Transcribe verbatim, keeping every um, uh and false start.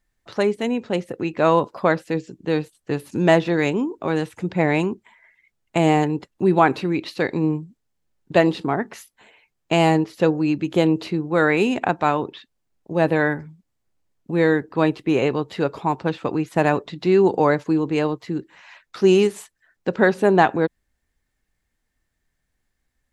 place, any place that we go, of course, there's there's this measuring or this comparing, and we want to reach certain benchmarks. And so we begin to worry about whether we're going to be able to accomplish what we set out to do, or if we will be able to please the person that we're